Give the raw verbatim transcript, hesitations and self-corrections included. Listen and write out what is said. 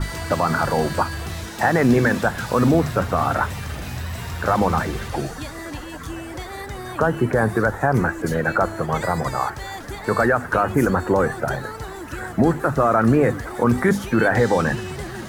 vanha rouva. Hänen nimensä on Mustasaara. Ramona iskuu. Kaikki kääntyvät hämmästyneinä katsomaan Ramonaa, joka jatkaa silmät loistaen. Mustasaaran mies on kyttyrähevonen,